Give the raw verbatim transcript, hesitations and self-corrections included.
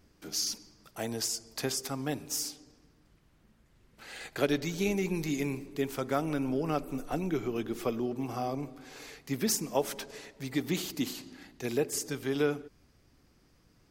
eines Testaments. Gerade diejenigen, die in den vergangenen Monaten Angehörige verloren haben, die wissen oft, wie gewichtig der letzte Wille